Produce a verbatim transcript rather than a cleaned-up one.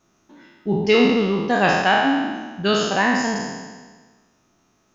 Obté un producte gastant dos francs sencer.